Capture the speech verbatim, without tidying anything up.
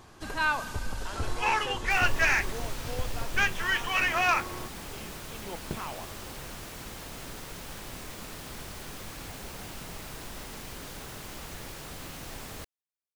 The tower. Multiple contact! Sentry's running hot! In your power.